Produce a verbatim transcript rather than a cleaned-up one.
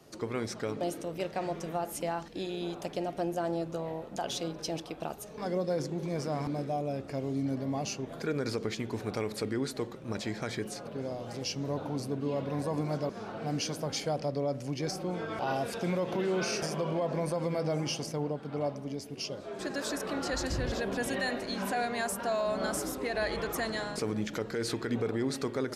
Skowrońska. Jest to wielka motywacja i takie napędzanie do dalszej ciężkiej pracy. Nagroda jest głównie za medale Karoliny Domaszuk. Trener zapaśników metalowca Białystok Maciej Hasiec, która w zeszłym roku zdobyła brązowy medal na Mistrzostwach Świata do lat dwudziestu, a w tym roku już zdobyła brązowy medal Mistrzostw Europy do lat dwudziestu trzech. Przede wszystkim cieszę się, że prezydent i całe miasto nas wspiera i docenia. Zawodniczka K S U Kaliber Białystok